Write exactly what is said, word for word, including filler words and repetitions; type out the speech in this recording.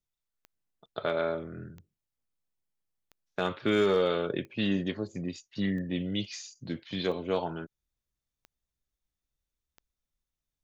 Euh, c'est un peu euh, et puis des fois c'est des styles, des mix de plusieurs genres en même